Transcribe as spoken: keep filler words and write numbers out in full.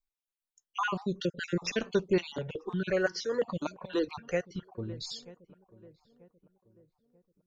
Ha avuto per un certo periodo una relazione con la collega Katie Holmes.